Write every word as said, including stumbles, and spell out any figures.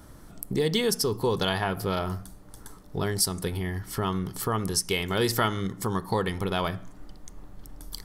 The idea is still cool that I have uh, learned something here from from this game, or at least from from recording, put it that way.